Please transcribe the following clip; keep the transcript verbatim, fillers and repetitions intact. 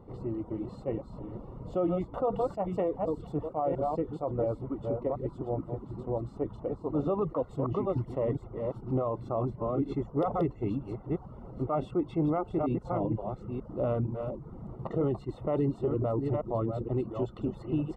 sixty degrees C. So you could set it up to five or six on there, which would get you to one fifty to one sixty. But there's other buttons you can take note on, which is rapid heat. And by switching rapid heat on, um, current is fed into the melting point and it just keeps heating